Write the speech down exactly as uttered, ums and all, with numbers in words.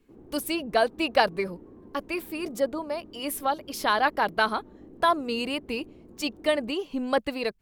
ਤੁਸੀਂ ਗ਼ਲਤੀ ਕਰਦੇ ਹੋ ਅਤੇ ਫਿਰ ਜਦੋਂ ਮੈਂ ਇਸ ਵੱਲ ਇਸ਼ਾਰਾ ਕਰਦਾ ਹਾਂ ਤਾਂ ਮੇਰੇ 'ਤੇ ਚੀਕਣ ਦੀ ਹਿੰਮਤ ਵੀ ਰੱਖੋ।